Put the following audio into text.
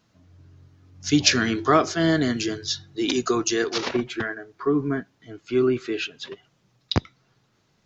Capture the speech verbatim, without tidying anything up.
Featuring prop-fan engines, the EcoJet would feature an improvement in fuel efficiency.